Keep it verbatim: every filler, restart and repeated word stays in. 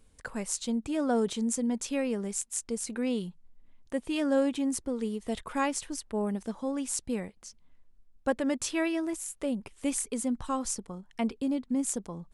Question: Theologians and materialists disagree. The theologians believe that Christ was born of the Holy Spirit, but the materialists think this is impossible and inadmissible